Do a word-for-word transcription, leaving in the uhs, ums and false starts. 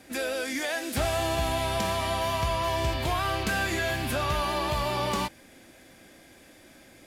的源头，光的源头。